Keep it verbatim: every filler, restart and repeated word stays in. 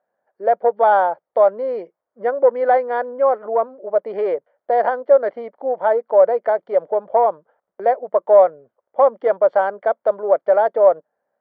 และพบว่าตอนนี้ยังบ่มีรายงานยอดรวมอุบัติเหตุแต่ทางเจ้าหน้าที่กู้ภัยก็ได้กะเกียมความพร้อมและอุปกรณ์พร้อมเกียมประสานกับตำรวจจราจร